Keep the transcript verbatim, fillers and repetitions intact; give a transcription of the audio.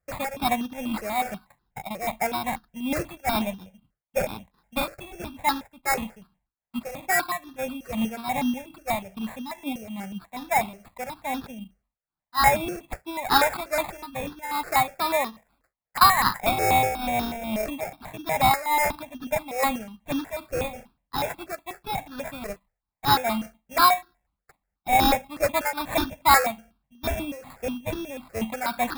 era muito religiosa, ela, ela era muito velha mesmo. Desde que a gente estava hospitalistas. Então, eu estava fazendo religião, mas ela era muito velha. Por isso, imagina, né? A gente tão velha, interessante. Aí, ela chegou assim uma vez na sala e falou: Ah, é... Cinderela é coisa do demônio, que não sei o quê. Aí eu fico, por quê, professora? Olha, nós... É, porque quando ela sempre fala Vênus, Vênus, eu fui na festa